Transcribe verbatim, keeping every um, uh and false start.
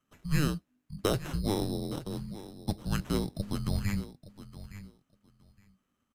Yeah, that's well, uh, operator, operator, operator.